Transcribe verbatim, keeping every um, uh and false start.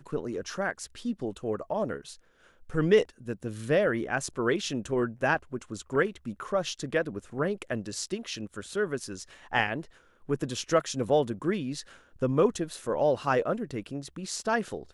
frequently attracts people toward honors. Permit that the very aspiration toward that which was great be crushed together with rank and distinction for services, and, with the destruction of all degrees, the motives for all high undertakings be stifled.